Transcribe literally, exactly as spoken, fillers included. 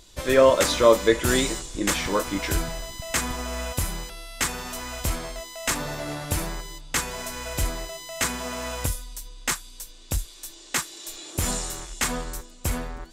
Feel a strong victory in the short future.